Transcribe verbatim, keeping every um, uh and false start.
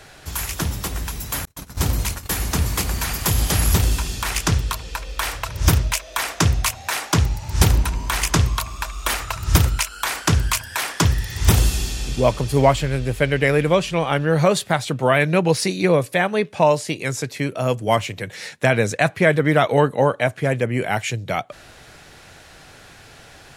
Welcome to the Washington Defender Daily Devotional. I'm your host, Pastor Brian Noble, C E O of Family Policy Institute of Washington. That is F P I W dot org or F P I W action dot org.